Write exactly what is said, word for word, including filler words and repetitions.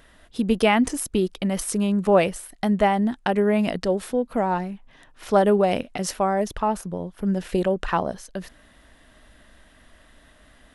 He began to speak in a singing voice, and then, uttering a doleful cry, fled away as far as possible from the fatal palace of